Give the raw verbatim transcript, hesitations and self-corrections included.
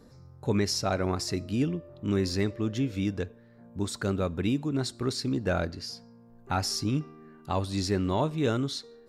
Começaram a segui-lo no exemplo de vida, buscando abrigo nas proximidades. Assim, aos dezenove anos,